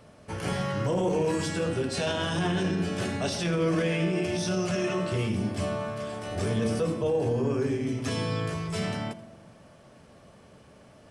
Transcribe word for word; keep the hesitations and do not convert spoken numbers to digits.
Most of the time I still raise a little king with a boy.